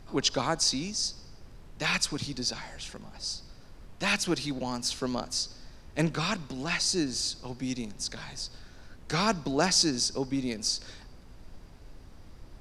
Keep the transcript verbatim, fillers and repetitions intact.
which God sees, that's what he desires from us. That's what he wants from us. And God blesses obedience, guys. God blesses obedience.